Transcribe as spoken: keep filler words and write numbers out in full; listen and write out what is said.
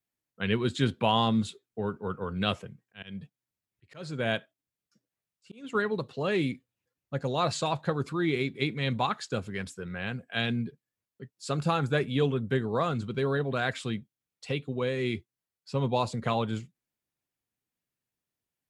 and it was just bombs or or, or nothing. And because of that, teams were able to play like a lot of soft cover three, eight, eight man box stuff against them, man. And like sometimes that yielded big runs, but they were able to actually take away some of Boston College's